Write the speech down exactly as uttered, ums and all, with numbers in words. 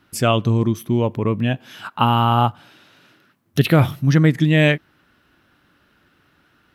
potenciál toho růstu a podobně. A teďka můžeme jít klidně